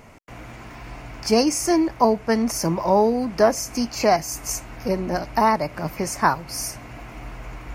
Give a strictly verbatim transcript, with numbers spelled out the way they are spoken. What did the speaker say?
Jason opened some old dusty chests in the attic of his house.